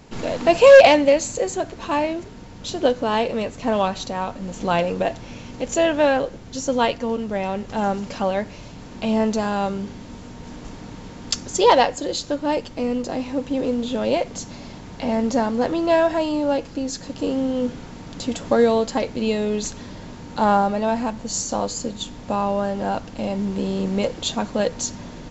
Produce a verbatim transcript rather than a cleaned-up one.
Good. Okay, and this is what the pie should look like. I mean, it's kind of washed out in this lighting, but it's sort of a just a light golden brown um, color. And um, so yeah, that's what it should look like, and I hope you enjoy it. And um, let me know how you like these cooking tutorial type videos. Um, I know I have the sausage ball one up and the mint chocolate